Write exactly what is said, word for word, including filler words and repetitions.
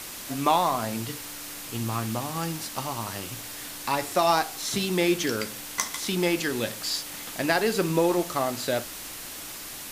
mind, in my mind's eye, I thought C major, C major licks. And that is a modal concept.